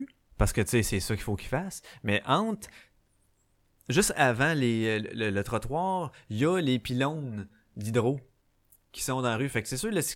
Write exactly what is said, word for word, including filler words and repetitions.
parce que tu sais, c'est ça qu'il faut qu'il fasse. Mais entre, juste avant les, le, le trottoir, il y a les pylônes d'hydro qui sont dans la rue. Fait que c'est sûr, le,